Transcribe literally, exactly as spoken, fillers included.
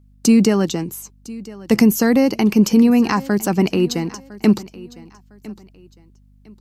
Due diligence. The concerted and continuing efforts of an agent.